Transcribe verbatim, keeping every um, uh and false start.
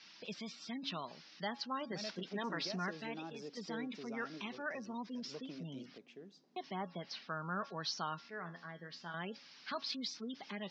is essential. That's why the Sleep Number Smart Bed is designed for your ever-evolving sleep needs. A bed that's firmer or softer on either side helps you sleep at a